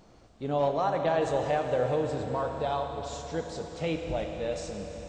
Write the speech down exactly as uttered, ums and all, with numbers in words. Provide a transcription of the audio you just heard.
You know, a lot of guys will have their hoses marked out with strips of tape like this, and